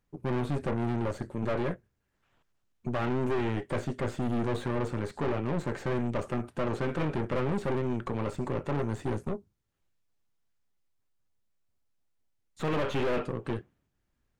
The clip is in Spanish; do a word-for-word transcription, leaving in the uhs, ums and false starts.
bueno, no sé si también en la secundaria, van de casi casi doce horas a la escuela, ¿no? O sea, que salen bastante tarde, o sea, entran temprano, salen como a las cinco de la tarde, me decías, ¿no? Solo bachillerato, ok.